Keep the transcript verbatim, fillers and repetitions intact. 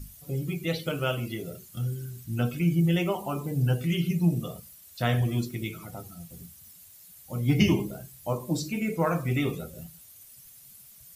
कहीं भी टेस्ट करवा लीजिएगा, नकली ही मिलेगा और मैं नकली ही दूंगा, चाहे मुझे उसके लिए घाटा खाना पड़े। और यही होता है, और उसके लिए प्रोडक्ट डिले हो जाता है।